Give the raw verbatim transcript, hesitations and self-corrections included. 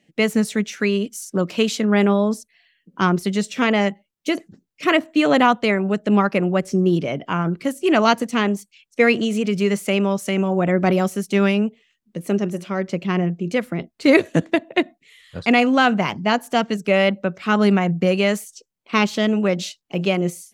business retreats, location rentals. Um, so just trying to just kind of feel it out there and with the market and what's needed. Um, because, you know, lots of times it's very easy to do the same old, same old, what everybody else is doing. But sometimes it's hard to kind of be different too. And I love that. That stuff is good. But probably my biggest passion, which again is